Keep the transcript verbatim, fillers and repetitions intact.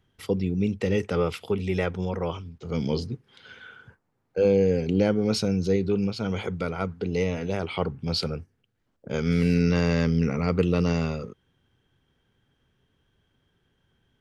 فاضي يومين تلاتة بقى في كل لعبة مرة واحدة، انت فاهم قصدي؟ آه اللعبة مثلا زي دول، مثلا بحب ألعاب اللي هي لها الحرب مثلا. آه من آه من الألعاب اللي أنا